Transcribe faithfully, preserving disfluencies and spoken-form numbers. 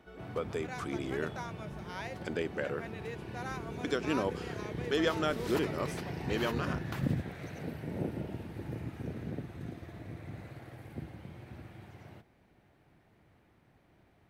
but they prettier and they better. Because, you know, maybe I'm not good enough. Maybe I'm not.